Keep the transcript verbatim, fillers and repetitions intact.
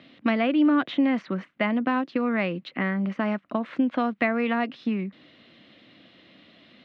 My lady Marchioness was then about your age, and as I have often thought very like you,